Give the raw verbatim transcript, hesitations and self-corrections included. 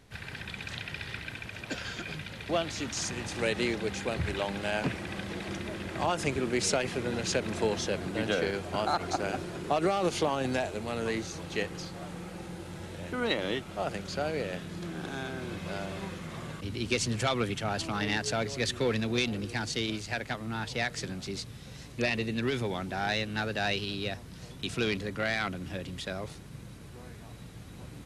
Once it's, it's ready, which won't be long now, I think it'll be safer than a seven forty-seven, don't you? Do. you? I think so. I'd rather fly in that than one of these jets. Yeah. Really? I think so, yeah. Uh, uh, he, he gets into trouble if he tries flying outside because he gets caught in the wind and he can't see. He's had a couple of nasty accidents. He's, he landed in the river one day and another day he, uh, he flew into the ground and hurt himself.